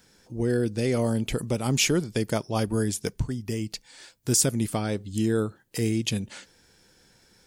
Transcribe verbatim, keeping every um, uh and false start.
where they are in ter- but I'm sure that they've got libraries that predate the seventy-five year age. And